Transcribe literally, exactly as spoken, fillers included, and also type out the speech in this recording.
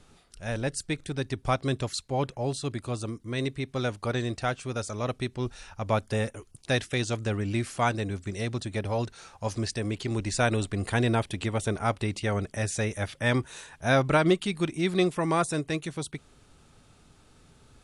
Uh, let's speak to the Department of Sport also, because um, many people have gotten in touch with us, a lot of people, about the third phase of the relief fund, and we've been able to get hold of Mister Mickey Modisane, who's been kind enough to give us an update here on S A F M. Uh, Bra Mickey, good evening from us, and thank you for speaking.